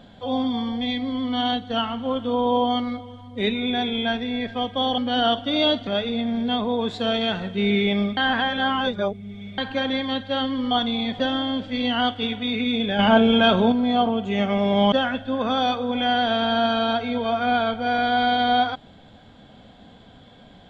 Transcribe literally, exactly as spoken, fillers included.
مما تعبدون إلا الذي فطر باقية فإنه سيهدين أهل كلمة ضنيفا في عقبه لعلهم يرجعون دعت هؤلاء وآباء